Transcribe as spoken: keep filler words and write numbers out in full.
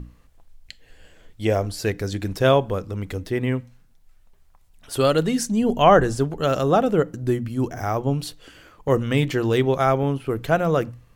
Yeah, I'm sick, as you can tell, but let me continue. So out of these new artists, a lot of their debut albums or major label albums were kind of like